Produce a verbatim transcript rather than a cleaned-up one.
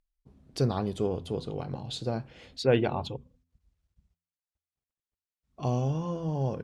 在哪里做做这个外贸？是在是在亚洲？哦，